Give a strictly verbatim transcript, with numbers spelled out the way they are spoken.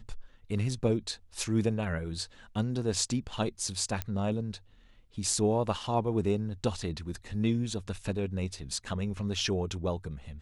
in his boat through the Narrows, under the steep heights of Staten Island, he saw the harbour within dotted with canoes of the feathered natives coming from the shore to welcome him.